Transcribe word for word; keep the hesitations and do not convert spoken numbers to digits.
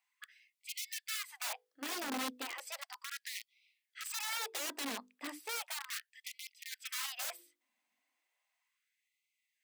自分のペースで前を向いて走るところと、走り終えた後の達成感がとても気持ちがいいです。